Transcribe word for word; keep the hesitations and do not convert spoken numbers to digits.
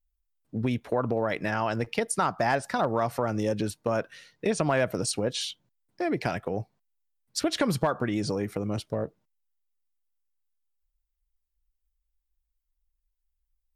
Wii Portable right now, and the kit's not bad. It's kind of rough around the edges, but they have something like that for the Switch. That'd be kind of cool. Switch comes apart pretty easily for the most part.